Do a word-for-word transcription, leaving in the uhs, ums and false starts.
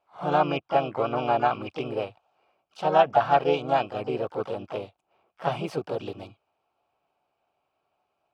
ᱦᱚᱞᱟ ᱢᱤᱫᱴᱟᱝ ᱜᱚᱱᱚᱝ ᱟᱱᱟᱜ ᱢᱤᱴᱤᱝ ᱨᱮ ᱪᱟᱞᱟᱜ ᱰᱟᱦᱟᱨ ᱨᱮ ᱤᱧᱟᱹᱜ ᱜᱟᱹᱰᱤ ᱨᱟᱹᱯᱩᱫ ᱮᱱᱛᱮ ᱠᱟᱹᱦᱤᱥ ᱩᱛᱟᱹᱨ ᱞᱤᱱᱟᱹᱧ᱾